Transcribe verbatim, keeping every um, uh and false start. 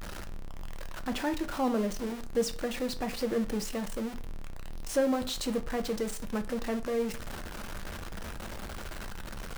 I try to calm a little this retrospective enthusiasm, so much to the prejudice of my contemporaries.